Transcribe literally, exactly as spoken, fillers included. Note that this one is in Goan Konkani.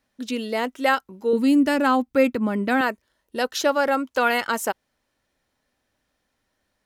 जिल्ल्यांतल्या गोविंदरावपेट मंडळांत लक्षवरम तळें आसा.